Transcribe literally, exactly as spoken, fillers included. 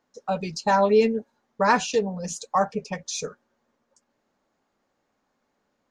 of Italian rationalist architecture.